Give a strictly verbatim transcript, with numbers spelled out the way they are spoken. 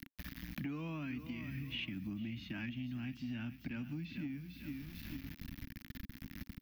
Brother, chegou mensagem no WhatsApp pra você.